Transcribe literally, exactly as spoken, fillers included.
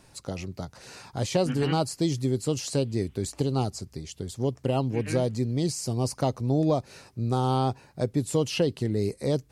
скажем так. А сейчас двенадцать тысяч девятьсот шестьдесят девять, то есть тринадцать тысяч. То есть вот прям вот за один месяц она скакнула на пятьсот шекелей. Это